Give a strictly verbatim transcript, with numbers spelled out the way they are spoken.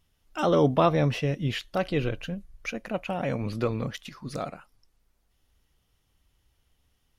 Ale obawiam się, iż takie rzeczy przekraczają zdolności huzara.